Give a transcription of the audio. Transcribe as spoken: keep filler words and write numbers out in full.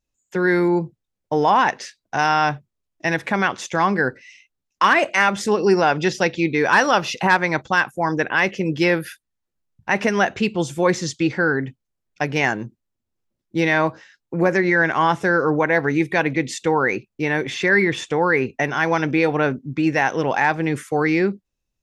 through a lot uh, and have come out stronger. I absolutely love, just like you do, I love sh- having a platform that I can give, I can let people's voices be heard again. You know, whether you're an author or whatever, you've got a good story, you know, share your story. And I want to be able to be that little avenue for you